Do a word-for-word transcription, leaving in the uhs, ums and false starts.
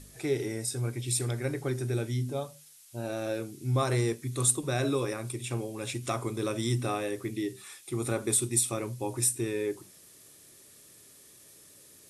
che eh, sembra che ci sia una grande qualità della vita, eh, un mare piuttosto bello e anche, diciamo, una città con della vita e quindi che potrebbe soddisfare un po' queste,